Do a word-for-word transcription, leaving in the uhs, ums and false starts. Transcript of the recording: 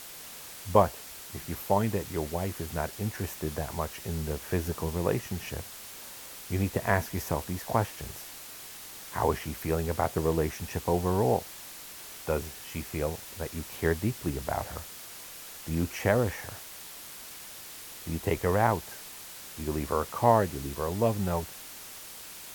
But if you find that your wife is not interested that much in the physical relationship, you need to ask yourself these questions. How is she feeling about the relationship overall? Does she feel that you care deeply about her? Do you cherish her? Do you take her out? Do you leave her a card? Do you leave her a love note?